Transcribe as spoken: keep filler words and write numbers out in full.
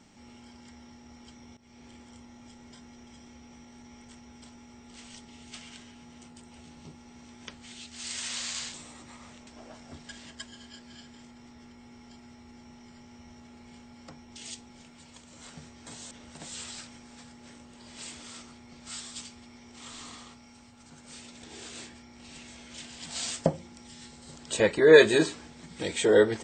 Check your edges, make sure everything